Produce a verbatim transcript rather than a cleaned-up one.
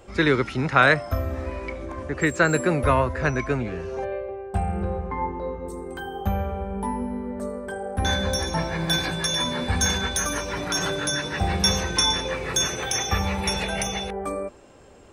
这里有个平台，就可以站得更高，看得更远。